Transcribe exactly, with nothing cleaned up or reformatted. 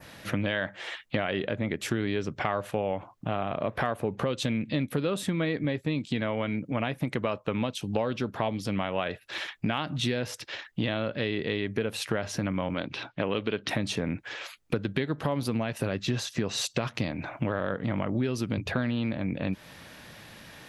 from there. Yeah, I, I think it truly is a powerful, uh, a powerful approach. And and for those who may may think, you know, when when I think about the much larger problems in my life, not just, you know, a, a bit of stress in a moment, a little bit of tension, but the bigger problems in life that I just feel stuck in, where, you know, my wheels have been turning and and